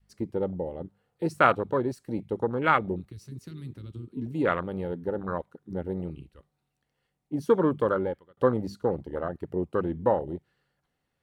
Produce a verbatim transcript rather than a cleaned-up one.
scritte da Bolan, è stato poi descritto come l'album che essenzialmente ha dato il via alla mania del glam rock nel Regno Unito. Il suo produttore all'epoca, Tony Visconti, che era anche produttore di Bowie,